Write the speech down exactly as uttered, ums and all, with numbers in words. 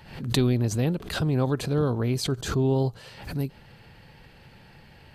doing is they end up coming over to their eraser tool and they